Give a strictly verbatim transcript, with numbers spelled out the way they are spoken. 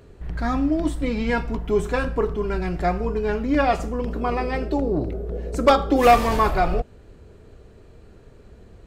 Kamu sendiri yang putuskan pertunangan kamu dengan Lia sebelum kemalangan tuh. Sebab tulah mama kamu